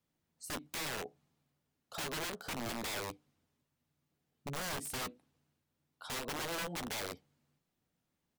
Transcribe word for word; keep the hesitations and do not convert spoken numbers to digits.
สิบเก้าเขากำลังขึ้นบันไดยี่สิบเขากำลังลงบันได